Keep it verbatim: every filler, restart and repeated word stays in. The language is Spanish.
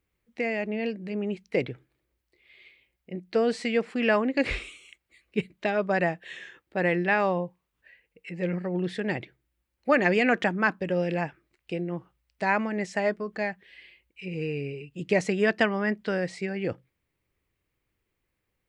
a nivel de ministerio. Entonces yo fui la única que, que estaba para, para el lado de los revolucionarios. Bueno, habían otras más, pero de las que no estábamos en esa época eh, y que ha seguido hasta el momento he sido yo.